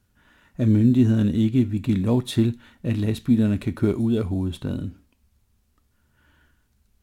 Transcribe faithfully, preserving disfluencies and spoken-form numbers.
at myndighederne ikke vil give lov til, at lastbilerne kan køre ud af hovedstaden.